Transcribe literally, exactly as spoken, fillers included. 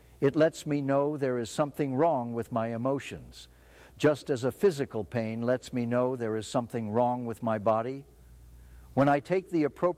It lets me know there is something wrong with my emotions, just as a physical pain lets me know there is something wrong with my body. When I take the appropriate